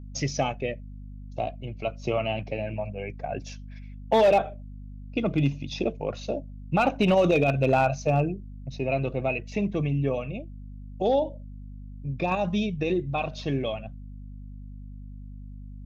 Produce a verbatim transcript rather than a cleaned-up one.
si sa che c'è inflazione anche nel mondo del calcio. Ora, un pochino più difficile forse, Martin Odegaard dell'Arsenal, considerando che vale cento milioni, o Gavi del Barcellona?